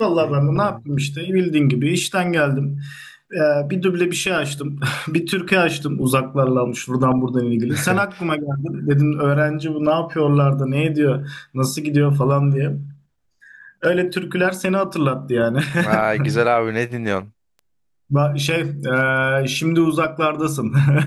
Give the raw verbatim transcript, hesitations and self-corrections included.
Vallahi ben de ne yaptım işte bildiğin gibi işten geldim. Ee, bir duble bir şey açtım. Bir türkü açtım uzaklarla şuradan buradan ilgili. Sen aklıma geldin. Dedim öğrenci bu ne yapıyorlar da ne ediyor, nasıl gidiyor falan diye. Öyle türküler seni hatırlattı yani. Vay güzel abi ne dinliyorsun? Ba- Şey e, şimdi uzaklardasın.